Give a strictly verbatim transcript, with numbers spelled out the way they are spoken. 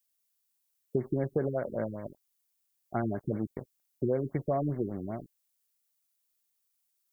Peki mesela eee Aynen, tabii ki. Sigara falan içiyordun mu?